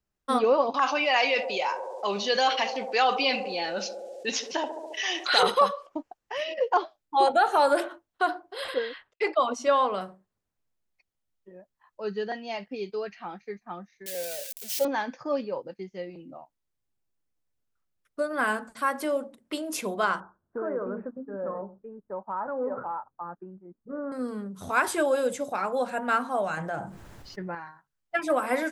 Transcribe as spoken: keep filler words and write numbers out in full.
游泳的话会越来越扁，我觉得还是不要变扁了，就这样想法。好的好的，太搞笑了。是，我觉得你也可以多尝试尝试芬兰特有的这些运动。芬兰它就冰球吧，特有的是冰球、冰球、滑雪、滑滑冰这些。嗯，滑雪我有去滑过，还蛮好玩的，是吧？但是我还是